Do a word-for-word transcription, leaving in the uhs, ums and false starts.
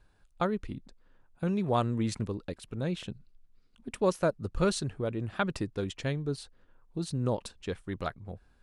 I repeat, only one reasonable explanation, which was that the person who had inhabited those chambers was not Geoffrey Blackmore.